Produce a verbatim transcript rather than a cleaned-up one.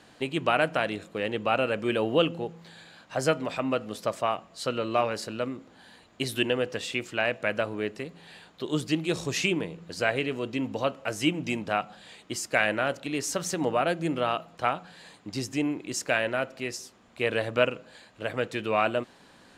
देखिए बारह तारीख़ को यानी बारह रबीउल अव्वल को हज़रत मोहम्मद मुस्तफ़ा सल्लल्लाहु अलैहि वसल्लम इस दुनिया में तशरीफ़ लाए, पैदा हुए थे। तो उस दिन की खुशी में ज़ाहिर है वो दिन बहुत अजीम दिन था, इस कायनात के लिए सबसे मुबारक दिन रहा था, जिस दिन इस कायनात के के रहबर रहमत दो आलम